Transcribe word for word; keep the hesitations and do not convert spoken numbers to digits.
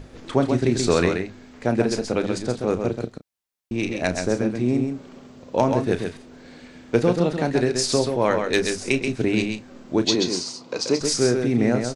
twenty-three, sorry, candidates registered for the political committee and seventeen on the fifth. The total of candidates so far is eighty-three, which is six uh, females